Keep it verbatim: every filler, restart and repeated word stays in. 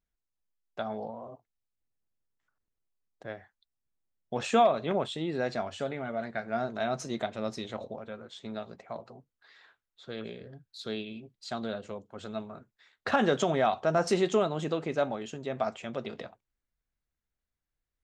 但我对。我需要，因为我是一直在讲，我需要另外一半的感觉，来让自己感受到自己是活着的，心脏是跳动，所以所以相对来说不是那么看着重要，但它这些重要的东西都可以在某一瞬间把全部丢掉。